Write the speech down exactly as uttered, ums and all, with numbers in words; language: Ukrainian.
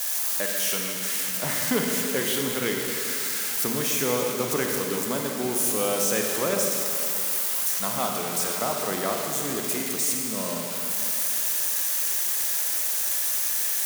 екшен, екшен гри. Тому що, до прикладу, в мене був сайд-квест, нагадую, це гра про якузу, який постійно